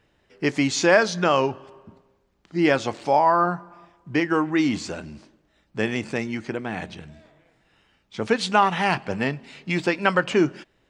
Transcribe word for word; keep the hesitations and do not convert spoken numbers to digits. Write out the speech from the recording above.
If he says no, he has a far bigger reason than anything you could imagine. So if it's not happening, you think, number two,